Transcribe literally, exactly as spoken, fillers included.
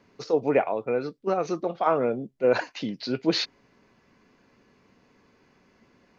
受不了，可能是不知道是东方人的体质不行。